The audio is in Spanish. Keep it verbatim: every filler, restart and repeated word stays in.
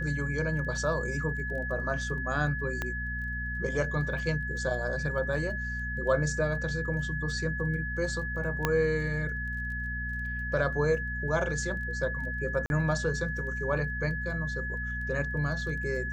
de Yu-Gi-Oh el año pasado y dijo que como para armar su mando y pelear contra gente, o sea, hacer batalla, igual necesitaba gastarse como sus doscientos mil pesos para poder para poder jugar recién, o sea, como que para tener un mazo decente, porque igual es penca, no sé, pues, tener tu mazo y que